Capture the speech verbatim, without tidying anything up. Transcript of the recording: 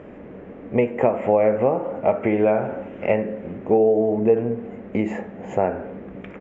Makeup Forever Aprilia and Golden East Sun